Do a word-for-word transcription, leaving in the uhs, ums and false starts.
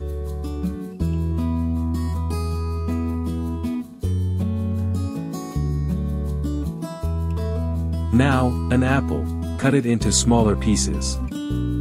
Now, an apple, cut it into smaller pieces.